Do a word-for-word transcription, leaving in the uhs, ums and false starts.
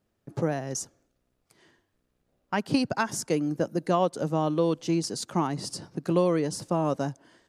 prayers. I keep asking that the God of our Lord Jesus Christ, the glorious Father,